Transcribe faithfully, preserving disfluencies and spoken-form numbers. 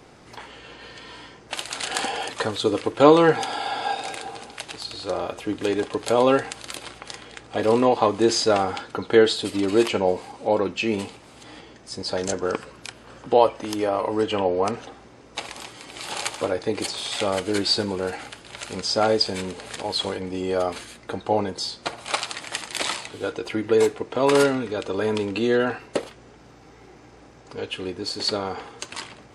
It comes with a propeller. This is a three-bladed propeller. I don't know how this uh, compares to the original Auto G, since I never bought the uh, original one, but I think it's uh, very similar in size and also in the uh, components. We got the three-bladed propeller, we got the landing gear. Actually, this is uh,